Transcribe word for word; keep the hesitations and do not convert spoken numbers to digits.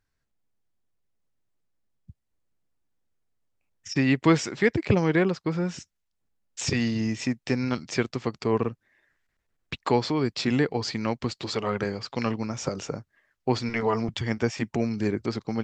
Sí, pues fíjate que la mayoría de las cosas sí, sí tienen cierto factor picoso de chile, o si no, pues tú se lo agregas con alguna salsa. O si no, igual mucha gente así, pum, directo se come